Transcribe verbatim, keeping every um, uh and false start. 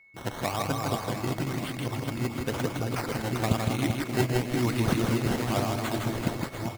Verfahren